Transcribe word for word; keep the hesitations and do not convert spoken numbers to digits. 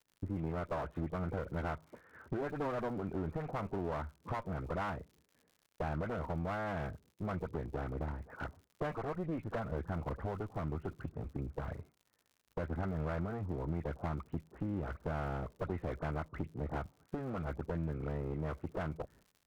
วิธีนี้มาต่อชีวิตว่างั้นเถอะนะครับหรือจะโดนอารมณ์อื่นๆเช่นความกลัวครอบงำก็ได้แต่ไม่ได้หมายความว่ามันจะเปลี่ยนแปลงไม่ได้นะครับการขอโทษที่ดีคือการเอ่ยคำขอโทษด้วยความรู้สึกผิดอย่างจริงใจแต่จะทำอย่างไรเมื่อในหัวมีแต่ความคิดที่อยากจะปฏิเสธการรับผิดนะครับซึ่งมันอาจจะเป็นหนึ่งในแนวคิดการปก